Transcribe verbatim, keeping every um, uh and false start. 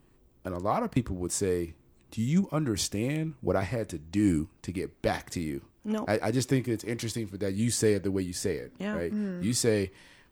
And a lot of people would say, do you understand what I had to do to get back to you? No. I, I just think it's interesting for that you say it the way you say it. Yeah. Right? Mm. You say,